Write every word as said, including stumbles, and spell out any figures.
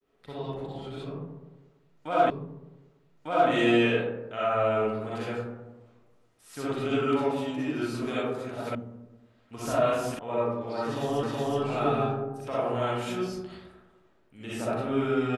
Trop important que ça. Ouais, mais, ouais, mais euh, comment dire, si on te donne l'opportunité de sauver à peu près ta famille, bon, ça, c'est- on va, on va dire, Dans, c'est dans un c'est jeu. pas, c'est pas vraiment la même chose, mais ça peut.